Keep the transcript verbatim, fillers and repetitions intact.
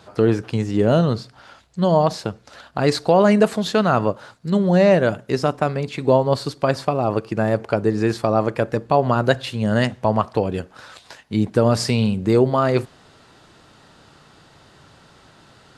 quatorze, quinze anos, nossa, a escola ainda funcionava. Não era exatamente igual nossos pais falavam, que na época deles eles falavam que até palmada tinha, né? Palmatória. Então, assim, deu uma